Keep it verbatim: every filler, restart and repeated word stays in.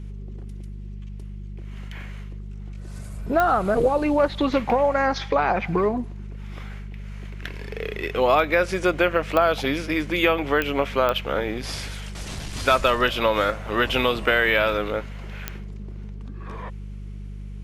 Nah, man, Wally West was a grown-ass Flash, bro. Well, I guess he's a different Flash. He's he's the young version of Flash, man. He's not the original, man. Original's Barry Allen, man.